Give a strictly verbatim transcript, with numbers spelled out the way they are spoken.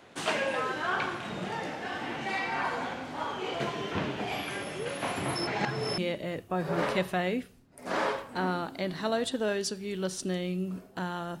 Here at Boho Cafe, uh, and hello to those of you listening uh,